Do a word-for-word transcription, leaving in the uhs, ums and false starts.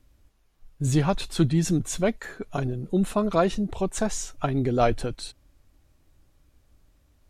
Sie hat zu diesem Zweck einen umfangreichen Prozess eingeleitet.